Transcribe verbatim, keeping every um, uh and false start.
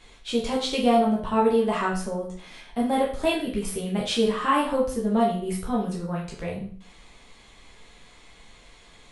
She touched again on the poverty of the household, and let it plainly be seen that she had high hopes of the money these poems were going to bring.